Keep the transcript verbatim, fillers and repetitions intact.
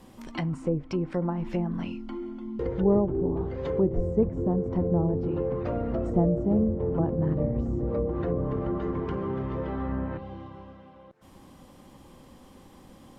and safety for my family. Whirlpool with Sixth Sense technology, sensing what matters.